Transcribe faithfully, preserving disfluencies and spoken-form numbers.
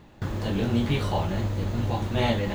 แต่เรื่องนี้พี่ขอนะอย่าเพิ่งบอกแม่เลยนะ